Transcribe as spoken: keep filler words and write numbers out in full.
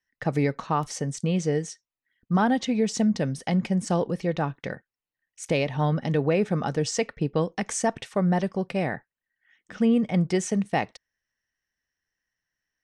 Cover your coughs and sneezes. Monitor your symptoms and consult with your doctor. Stay at home and away from other sick people except for medical care. Clean and disinfect